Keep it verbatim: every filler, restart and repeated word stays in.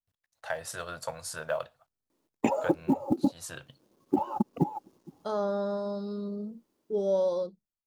台式或是中式的料理吗？跟西式的比？嗯，我